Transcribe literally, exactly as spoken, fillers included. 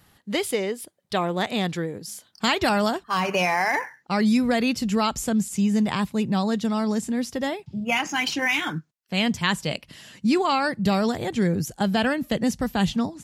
This is Darla Andrews. Hi, Darla. Hi there. Are you ready to drop some seasoned athlete knowledge on our listeners today? Yes, I sure am. Fantastic. You are Darla Andrews, a veteran fitness professional